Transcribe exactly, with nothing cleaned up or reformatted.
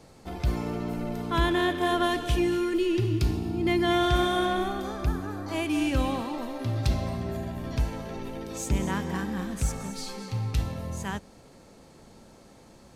あなたは急に寝返りを背中が少しさ